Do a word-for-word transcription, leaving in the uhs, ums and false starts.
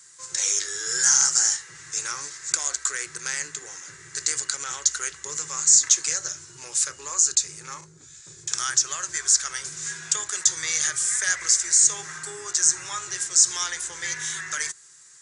They love her, you know. God created the man, the woman. The devil come out to create both of us together. More fabulosity, you know. Tonight, a lot of people's coming, talking to me, have fabulous, feel so gorgeous and wonderful, smiling for me, but if